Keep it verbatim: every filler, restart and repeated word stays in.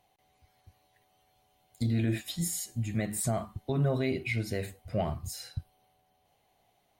Il est le fils du médecin Honoré Joseph Pointe.